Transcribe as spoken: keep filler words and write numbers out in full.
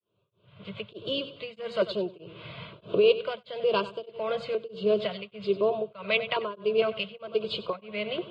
जीते कि इव टीजर्स अच्छी वेट कर रास्ते कौन सी झील चलिकी जीव मु कमेंटा मारदेवी आ कहीं मत किसी कहबेनी